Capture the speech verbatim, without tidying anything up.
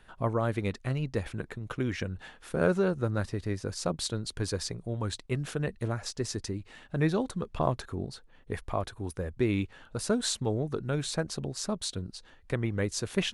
arriving at any definite conclusion, further than that it is a substance possessing almost infinite elasticity, and whose ultimate particles, if particles there be, are so small that no sensible substance can be made sufficiently